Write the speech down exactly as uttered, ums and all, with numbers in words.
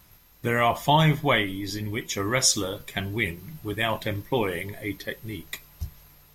There are five ways in which a wrestler can win without employing a technique.